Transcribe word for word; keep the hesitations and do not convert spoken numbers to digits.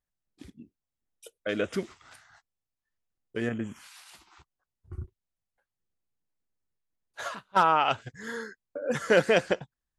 Ah, il a tout. Oui, allez-y. Ah